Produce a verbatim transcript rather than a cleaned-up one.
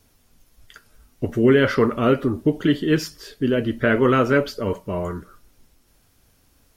Obwohl er schon alt und bucklig ist, will er die Pergola selbst aufbauen.